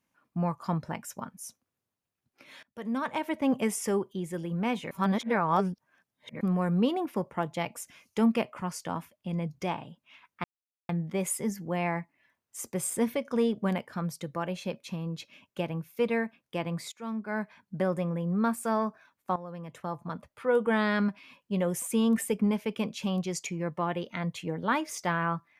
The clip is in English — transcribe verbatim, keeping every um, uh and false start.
more complex ones. But not everything is so easily measured. More meaningful projects don't get crossed off in a day. And this is where, specifically when it comes to body shape change, getting fitter, getting stronger, building lean muscle, following a twelve-month program, you know, seeing significant changes to your body and to your lifestyle,